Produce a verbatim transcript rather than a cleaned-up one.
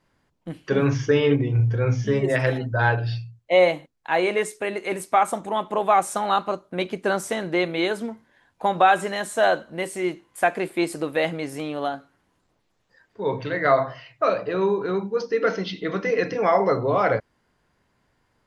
Transcendem, transcendem a Isso. realidade. É, aí eles, pra ele- eles passam por uma aprovação lá para meio que transcender mesmo, com base nessa, nesse sacrifício do vermezinho lá. Pô, que legal. Ó, Eu, eu gostei bastante. Eu vou ter, eu tenho aula agora.